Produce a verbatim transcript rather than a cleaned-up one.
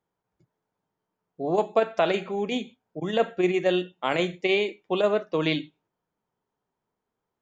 உவப்பத் தலைக்கூடி உள்ளப் பிரிதல் அனைத்தே புலவர் தொழில்.